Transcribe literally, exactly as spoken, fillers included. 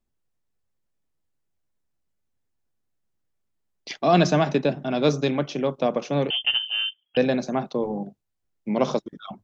اه انا سمعت ده، انا قصدي الماتش اللي هو بتاع برشلونه، ده اللي انا سمعته الملخص بتاعه.